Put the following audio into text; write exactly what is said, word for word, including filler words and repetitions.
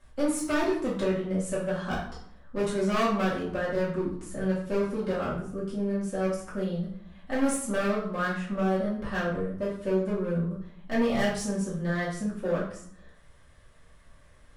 In spite of the dirtiness of the hut, which was all muddy by their boots and the filthy dogs licking themselves clean, and the smell of marsh mud and powder that filled the room, and the absence of knives and forks,